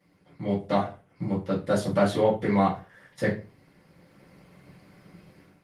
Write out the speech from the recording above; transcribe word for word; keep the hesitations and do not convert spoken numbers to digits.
mutta, mutta tässä on päässyt oppimaan se